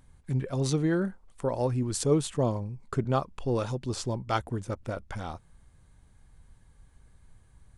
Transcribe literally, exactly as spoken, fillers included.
And Elzevir, for all he was so strong, could not pull a helpless lump backwards up that path.